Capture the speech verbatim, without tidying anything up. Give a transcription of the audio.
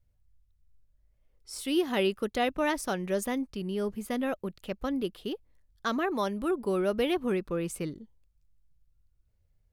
শ্ৰীহাৰিকোটাৰ পৰা চন্দ্ৰযান তিনি অভিযানৰ উৎক্ষেপণ দেখি আমাৰ মনবোৰ গৌৰৱেৰে ভৰি পৰিছিল।